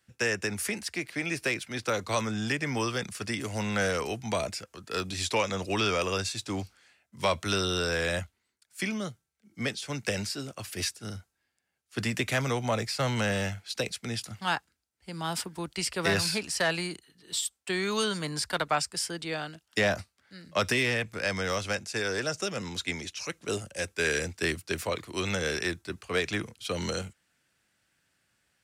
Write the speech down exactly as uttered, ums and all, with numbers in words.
da den finske kvindelige statsminister er kommet lidt i modvind, fordi hun øh, åbenbart, øh, historien den rullede jo allerede sidste uge, var blevet øh, filmet, mens hun dansede og festede. Fordi det kan man åbenbart ikke som øh, statsminister. Nej, det er meget forbudt. De skal være yes. nogle helt særlige støvede mennesker, der bare skal sidde i hjørne. Ja, mm. og det er man jo også vant til. Et eller andet sted er man måske mest tryg ved, at øh, det, det er folk uden øh, et privatliv, som... Øh,